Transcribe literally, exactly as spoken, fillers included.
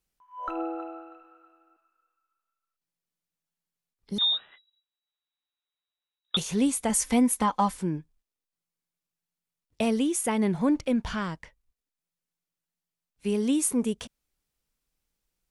Ich ließ das Fenster offen. Er ließ seinen Hund im Park. Wir ließen die Kinder